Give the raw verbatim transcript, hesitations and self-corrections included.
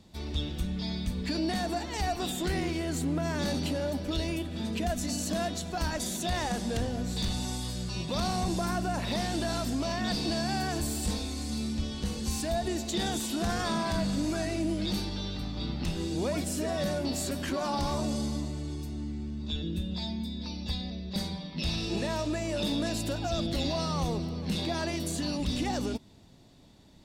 Could never ever free his mind complete, 'cause he's touched by sadness, bound by the hand of madness. Said he's just like me, waiting to crawl. Now me and Mister Up the Wall got it together.